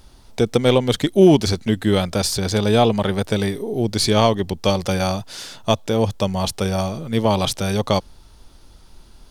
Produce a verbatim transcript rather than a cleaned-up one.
Että meillä on myöskin uutiset nykyään tässä ja siellä Jalmari veteli uutisia Haukiputaalta ja Atte Ohtamaasta ja Nivalasta ja joka